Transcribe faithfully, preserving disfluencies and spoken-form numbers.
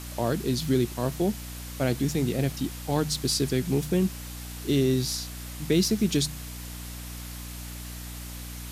art is really powerful, but I do think the N F T art specific movement is basically just